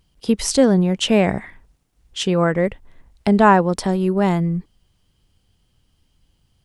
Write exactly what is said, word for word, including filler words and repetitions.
"Keep still in your chair," she ordered, "and I will tell you when."